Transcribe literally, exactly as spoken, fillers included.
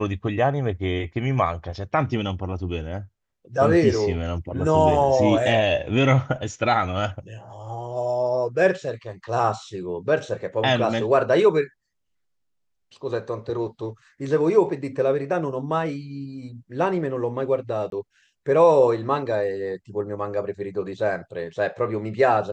di quegli anime che, che mi manca. Cioè, tanti me ne hanno parlato bene, eh? Tantissimi me Davvero? ne hanno parlato bene. No, Sì, è... è vero, è strano, eh? No, Berserk è un classico. Berserk è proprio un Eh, classico. me- Guarda, io per... Scusa, ti ho interrotto. Dicevo, io per dirti la verità non ho mai... L'anime non l'ho mai guardato, però il manga è tipo il mio manga preferito di sempre. Cioè, proprio mi piace.